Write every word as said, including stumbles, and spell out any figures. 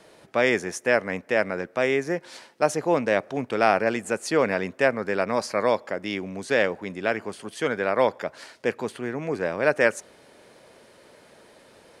paese, esterna e interna del paese. La seconda è appunto la realizzazione all'interno della nostra rocca di un museo, quindi la ricostruzione della rocca per costruire un museo, e la terza